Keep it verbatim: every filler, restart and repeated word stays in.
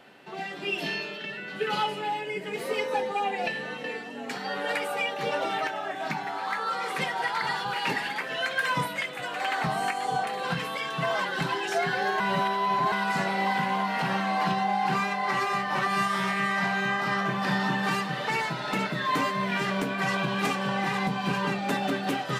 You are worthy to receive the glory, to receive the honor, to receive the power, to receive the love, to receive the adoration.